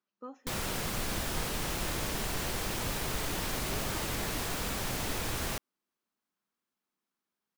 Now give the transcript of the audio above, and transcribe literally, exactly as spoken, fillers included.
Both